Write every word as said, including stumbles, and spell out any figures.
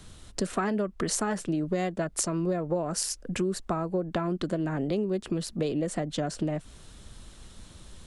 To find out precisely where that somewhere was, Drew Spargo down to the landing which Miss Bayliss had just left.